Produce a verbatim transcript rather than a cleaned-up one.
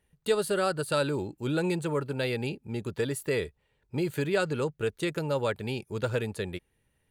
అత్యవసరాదశాలు ఉల్లంఘించబడుతున్నాయని మీకు తెలిస్తే, మీ ఫిర్యాదులో ప్రత్యేకంగా వాటిని ఉదహరించండి.